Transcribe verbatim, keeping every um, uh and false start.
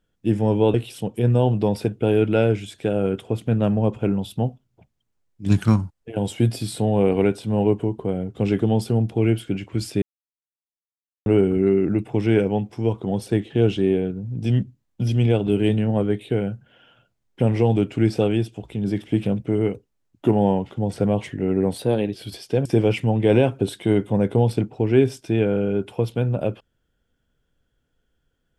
Ils vont avoir des qui sont énormes dans cette période-là jusqu'à euh, trois semaines, un mois après le lancement. D'accord. Et ensuite, ils sont euh, relativement au repos, quoi. Quand j'ai commencé mon projet, parce que du coup, c'est le, le- le projet, avant de pouvoir commencer à écrire, j'ai euh, dix mi- dix milliards de réunions avec euh, plein de gens de tous les services pour qu'ils nous expliquent un peu comment, comment ça marche, le, le lanceur et les sous-systèmes. C'était vachement galère parce que quand on a commencé le projet, c'était euh, trois semaines après.